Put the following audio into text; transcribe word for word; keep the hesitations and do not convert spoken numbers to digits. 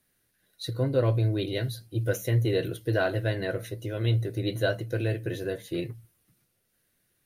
Secondo Robin Williams, i pazienti dell'ospedale vennero effettivamente utilizzati per le riprese del film.